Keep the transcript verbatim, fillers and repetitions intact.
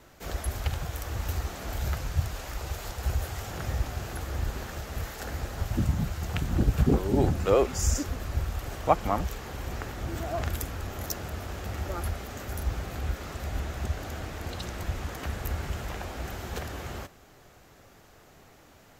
Ooh, close. Walk, Mom.